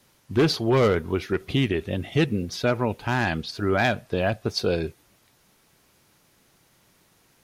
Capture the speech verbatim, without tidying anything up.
This word was repeated and hidden several times throughout the episode.